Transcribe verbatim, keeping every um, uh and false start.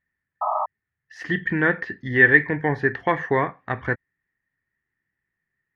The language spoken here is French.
Slipknot y est récompensé trois fois après